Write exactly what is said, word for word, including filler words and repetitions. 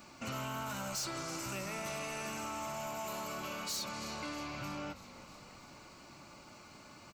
Más